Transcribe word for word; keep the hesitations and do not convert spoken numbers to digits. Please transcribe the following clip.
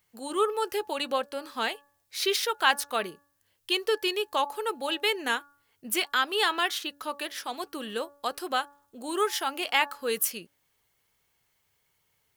গুরুর মধ্যে পরিবর্তন হয়, শিষ্য কাজ করে, কিন্তু তিনি কখনো বলবেন না যে আমি আমার শিক্ষকের সমতুল্য অথবা গুরুর সঙ্গে এক হয়েছি।